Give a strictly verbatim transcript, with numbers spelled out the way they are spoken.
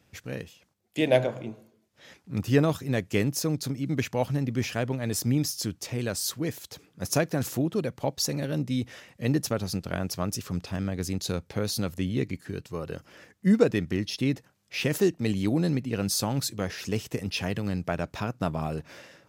Gespräch. Vielen Dank auch Ihnen. Und hier noch in Ergänzung zum eben besprochenen die Beschreibung eines Memes zu Taylor Swift. Es zeigt ein Foto der Popsängerin, die Ende zweitausenddreiundzwanzig vom Time Magazine zur Person of the Year gekürt wurde. Über dem Bild steht: scheffelt Millionen mit ihren Songs über schlechte Entscheidungen bei der Partnerwahl.